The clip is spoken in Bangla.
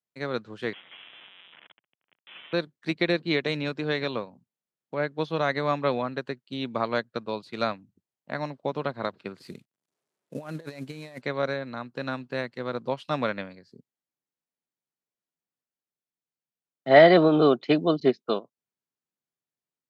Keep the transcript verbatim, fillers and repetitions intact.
একেবারে ধসে গেছে। আমাদের ক্রিকেটের কি এটাই নিয়তি হয়ে গেল? কয়েক বছর আগেও আমরা ওয়ানডেতে কি ভালো একটা দল ছিলাম, এখন কতটা খারাপ খেলছি। ওয়ানডে র্যাঙ্কিং এ একেবারে নামতে নামতে একেবারে দশ নম্বরে নেমে গেছি। হ্যাঁ রে বন্ধু, ঠিক বলছিস তো।